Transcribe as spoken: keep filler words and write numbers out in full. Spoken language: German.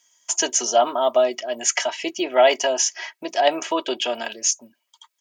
Zusammenarbeit eines Graffiti-Writers mit einem Fotojournalisten.